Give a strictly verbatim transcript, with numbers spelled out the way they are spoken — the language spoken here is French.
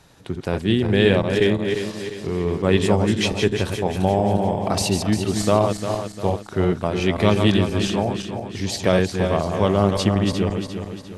toute ta vie, mais après, euh, bah, ils ont vu que j'étais performant, assidu, tout ça. Donc, euh, bah, j'ai gravi les échelons jusqu'à être bah, voilà, un team leader.